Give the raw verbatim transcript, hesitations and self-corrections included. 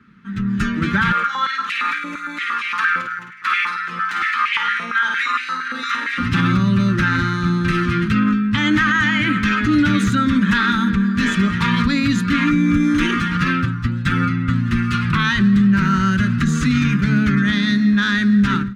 Without knowing you, and I feel all around, and I know somehow this will always be. I'm not a deceiver, and I'm not